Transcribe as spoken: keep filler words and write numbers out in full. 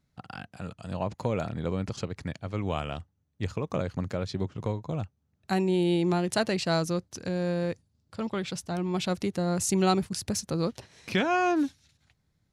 אני רואה קולה, אני לא באמת עכשיו אקנה, אבל וואלה, יחלוק עלייך מנכ"ל השיווק של קוקה קולה. אני מעריצה את האישה הזאת, קודם כל יש הסטייל, ממש אהבתי את הסמלה המפוספסת הזאת. כן.